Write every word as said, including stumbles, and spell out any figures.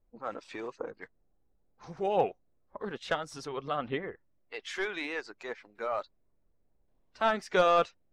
What kind of fuel failure? Whoa! What are the chances it would land here? It truly is a gift from God. Thanks, God!